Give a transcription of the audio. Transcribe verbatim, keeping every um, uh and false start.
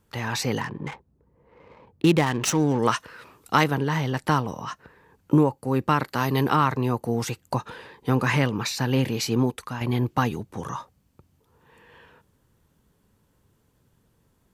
toteaa selänne. Idän suulla, aivan lähellä taloa, nuokkui partainen aarniokuusikko, jonka helmassa lirisi mutkainen pajupuro.